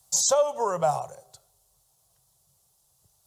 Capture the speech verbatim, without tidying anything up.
sober about it.